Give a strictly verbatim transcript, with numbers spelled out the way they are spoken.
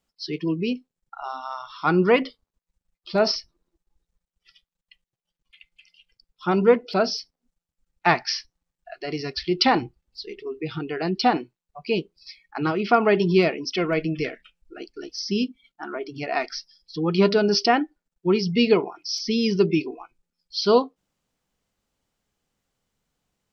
So it will be uh, one hundred plus one hundred plus x, that is actually ten, so it will be one hundred ten. Okay, and now if I'm writing here instead of writing there, like like c and writing here x, so what you have to understand, what is bigger one? C is the bigger one. So